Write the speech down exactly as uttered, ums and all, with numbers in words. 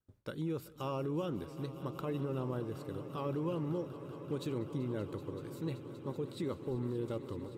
イーオーエスアールワン ですね、まあ、仮の名前ですけど アールワン ももちろん気になるところですね。まあ、こっちが本命だと思っ